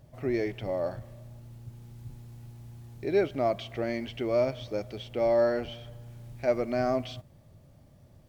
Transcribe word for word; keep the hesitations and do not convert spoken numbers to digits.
Creator. It is not strange to us that the stars have announced